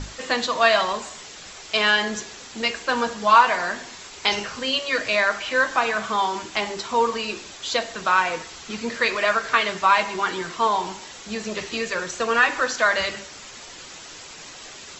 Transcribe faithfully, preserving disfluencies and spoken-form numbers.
essential oils and mix them with water and clean your air, purify your home, and totally shift the vibe. You can create whatever kind of vibe you want in your home using diffusers. So when I first started,